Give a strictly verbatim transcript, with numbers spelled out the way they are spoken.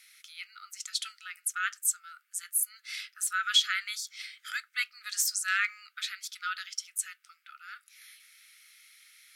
gehen und sich da stundenlang ins Wartezimmer setzen. Das war wahrscheinlich, rückblickend würdest du sagen, wahrscheinlich genau der richtige Zeitpunkt, oder?